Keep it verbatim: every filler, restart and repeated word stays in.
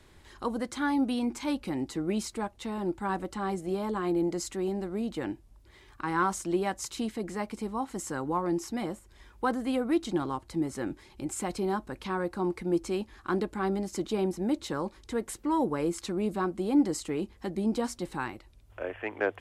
over the time being taken to restructure and privatize the airline industry in the region. I asked Liat's Chief Executive Officer, Warren Smith, whether the original optimism in setting up a CARICOM committee under Prime Minister James Mitchell to explore ways to revamp the industry had been justified. I think that